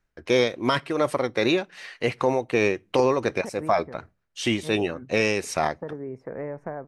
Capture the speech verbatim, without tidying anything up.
Que más que una ferretería, es como que todo lo que te hace Servicio. falta. Sí, señor, Eh, exacto. servicio. Eh, o sea,